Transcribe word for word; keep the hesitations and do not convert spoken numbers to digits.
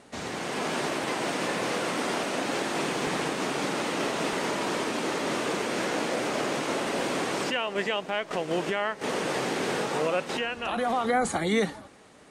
像不像拍恐怖片儿？我的天哪！打电话给俺三姨。